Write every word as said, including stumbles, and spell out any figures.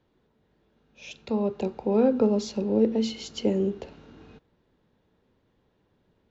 что такое голосовой ассистент